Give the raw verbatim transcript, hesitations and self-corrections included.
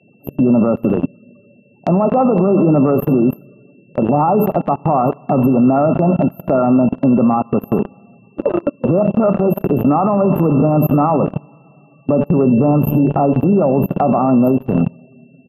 University. And like other great universities, it lies at the heart of the American experiment in democracy. Their purpose is not only to advance knowledge, but to advance the ideals of our nation.